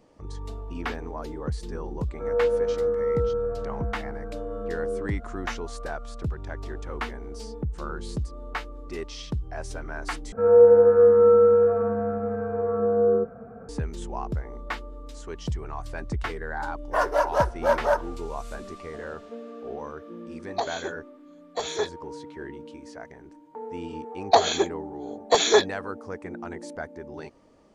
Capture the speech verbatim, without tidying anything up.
Even while you are still looking at the phishing page, don't panic. Here are three crucial steps to protect your tokens. First, ditch S M S SIM swapping. Switch to an authenticator app like Authy or Google Authenticator, or even better, a physical security key. Second, the incognito rule. Never click an unexpected link.